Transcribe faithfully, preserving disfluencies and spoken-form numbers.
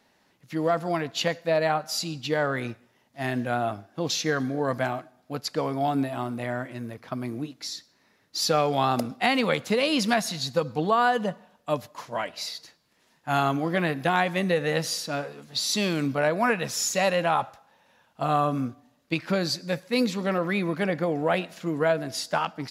If you ever want to check that out, see Jerry, and uh, he'll share more about what's going on down there in the coming weeks. So um, anyway, today's message, the blood of Christ. Um, we're going to dive into this uh, soon, but I wanted to set it up um, because the things we're going to read, we're going to go right through rather than stopping